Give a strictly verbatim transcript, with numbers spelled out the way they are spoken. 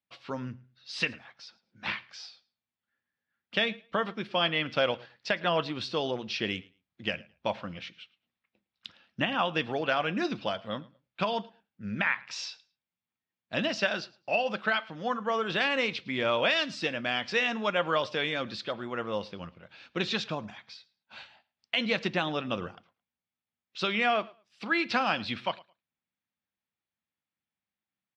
from Cinemax. Max. Okay, perfectly fine name and title. Technology was still a little shitty. Again, buffering issues. Now they've rolled out a new platform called Max. And this has all the crap from Warner Brothers and H B O and Cinemax and whatever else they, you know, Discovery, whatever else they want to put there. But it's just called Max. And you have to download another app. So, you know, three times you fuck.